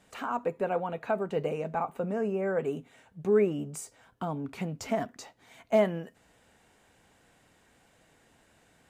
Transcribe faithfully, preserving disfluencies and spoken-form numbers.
topic that I want to cover today about familiarity breeds um, contempt. And